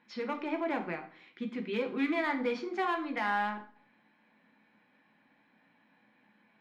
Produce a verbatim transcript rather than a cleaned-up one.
즐겁게 해보려고요. 비투비의 울면 안 돼 신청합니다.